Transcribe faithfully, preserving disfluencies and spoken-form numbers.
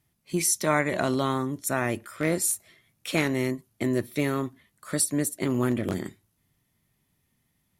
He starred alongside Chris Kattan in the film "Christmas in Wonderland".